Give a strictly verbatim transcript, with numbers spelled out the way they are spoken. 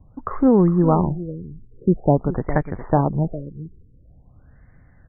How cruel you are, she said with a touch of sadness.